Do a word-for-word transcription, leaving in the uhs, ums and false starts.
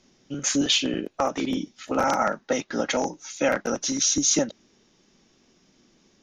因斯是奥地利福拉尔贝格州费尔德基希县的